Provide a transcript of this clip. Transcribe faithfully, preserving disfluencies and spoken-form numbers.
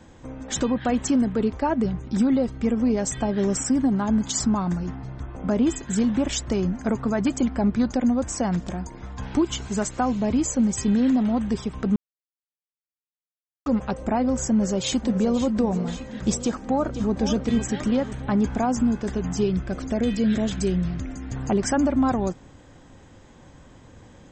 Чтобы пойти на баррикады, Юлия впервые оставила сына на ночь с мамой. Борис Зильберштейн, руководитель компьютерного центра. Путч застал Бориса на семейном отдыхе в Подмосковье. Отправился на защиту Белого дома. И с тех пор, вот уже тридцать лет, они празднуют этот день, как второй день рождения. Александр Мороз.